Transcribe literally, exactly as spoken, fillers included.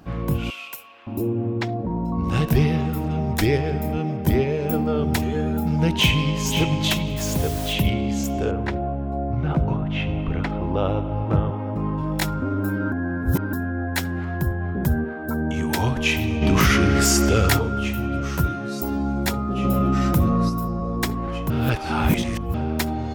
На белом, белом, белом, на чистом, чистом, чистом, на очень прохладном и очень душистом.